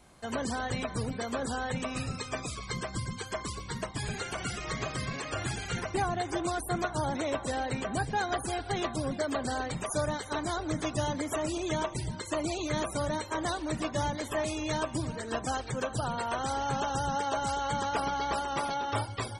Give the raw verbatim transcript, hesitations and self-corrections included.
मल्हारी गूंज मल्हारी प्यार जी मौसम आहे प्यारी मता वसे पई बूंद मल्हारी सोरा आना मुझी गाल सहीया सहीया सोरा आना मुझी गाल सहीया भूल लभा कुर्बा